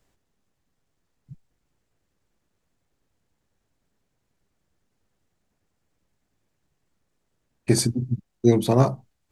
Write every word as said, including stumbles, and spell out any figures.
Kesinlikle diyorum sana.